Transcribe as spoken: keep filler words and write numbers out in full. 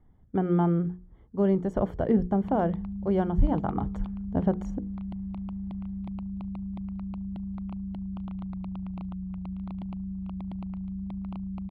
Men man går inte så ofta utanför och gör något helt annat. Därför att